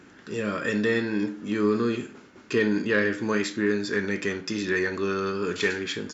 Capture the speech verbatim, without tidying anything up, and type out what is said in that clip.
ya and then you know you can ya have more experience and I can teach the younger generations